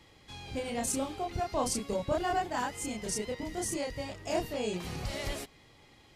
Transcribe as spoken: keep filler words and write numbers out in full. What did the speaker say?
Generación con propósito por la verdad ciento siete punto siete F M.